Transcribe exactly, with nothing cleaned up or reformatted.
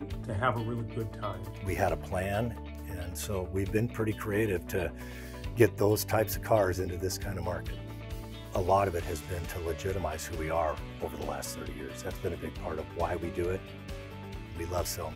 to have a really good time. We had a plan, and so we've been pretty creative to get those types of cars into this kind of market. A lot of it has been to legitimize who we are over the last thirty years. That's been a big part of why we do it. We love selling